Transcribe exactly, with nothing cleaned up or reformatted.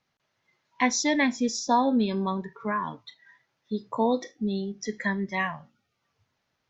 As soon as he saw me among the crowd, he called me to come down.